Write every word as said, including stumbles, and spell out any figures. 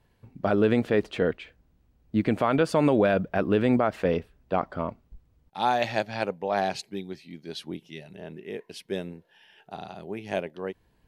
by Living Faith Church. You can find us on the web at living by faith dot com. I have had a blast being with you this weekend, and it's been, uh, we had a great